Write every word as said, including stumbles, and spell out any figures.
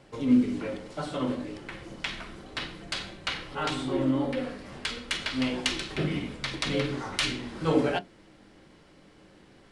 immigrire, assonometria. Assonometria. Dunque